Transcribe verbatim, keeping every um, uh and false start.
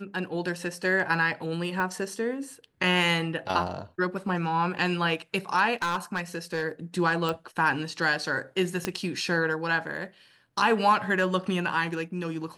an older sister and I only have sisters, and uh, I grew up with my mom, and like if I ask my sister, do I look fat in this dress, or is this a cute shirt or whatever, I want her to look me in the eye and be like, no, you look